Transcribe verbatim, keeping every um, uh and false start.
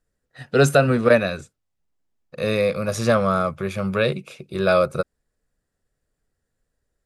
Pero están muy buenas. Eh, una se llama Prison Break y la otra